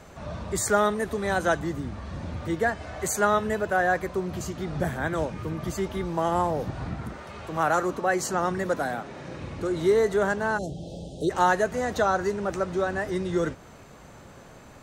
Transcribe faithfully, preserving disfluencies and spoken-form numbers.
इस्लाम ने तुम्हें आज़ादी दी, ठीक है। इस्लाम ने बताया कि तुम किसी की बहन हो, तुम किसी की माँ हो, तुम्हारा रुतबा इस्लाम ने बताया। तो ये जो है ना, ये आ जाते हैं चार दिन मतलब जो है ना इन यूरोप